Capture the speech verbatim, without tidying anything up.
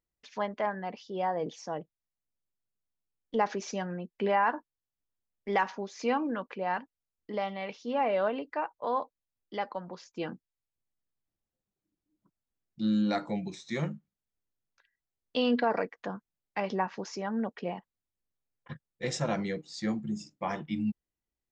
fuente de energía del Sol: la fisión nuclear, la fusión nuclear, la energía eólica o la combustión. La combustión. Incorrecto, es la fusión nuclear. Esa era mi opción principal y